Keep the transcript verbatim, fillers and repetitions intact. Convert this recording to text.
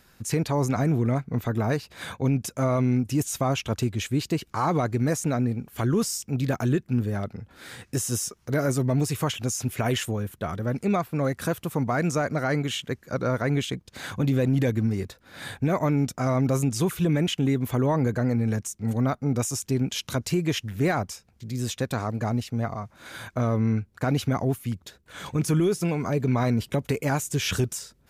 zehntausend Einwohner im Vergleich. Und ähm, die ist zwar strategisch wichtig, aber gemessen an den Verlusten, die da erlitten werden, ist es, also man muss sich vorstellen, das ist ein Fleischwolf da. Da werden immer neue Kräfte von beiden Seiten reingeschickt, äh, reingeschickt und die werden niedergemäht. Ne? Und ähm, da sind so viele Menschenleben verloren gegangen in den letzten Monaten, dass es den strategischen Wert, die diese Städte haben, gar nicht mehr, ähm, gar nicht mehr aufwiegt. Und zur Lösung im Allgemeinen, ich glaube, der erste Schritt